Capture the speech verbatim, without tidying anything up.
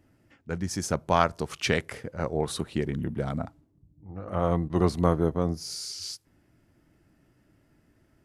That this is a part of Czech uh, also here in Ljubljana. A rozmawia pan z